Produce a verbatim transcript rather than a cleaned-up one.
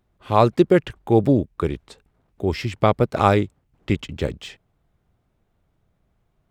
حالتہِ پٮ۪ٹھ قوبوٗ کٔرِتھ کوٗشش باپتھ آیہِ ٹٕچ جج۔